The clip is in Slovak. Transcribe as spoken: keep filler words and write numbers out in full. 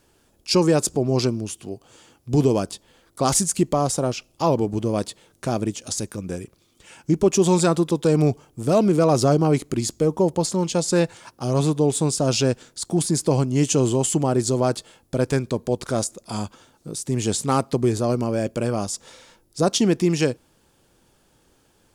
Čo viac pomôže mužstvu? Budovať klasický pass rush alebo budovať coverage a secondary. Vypočul som si na túto tému veľmi veľa zaujímavých príspevkov v poslednom čase a rozhodol som sa, že skúsim z toho niečo zosumarizovať pre tento podcast a s tým, že snáď to bude zaujímavé aj pre vás. Začneme tým, že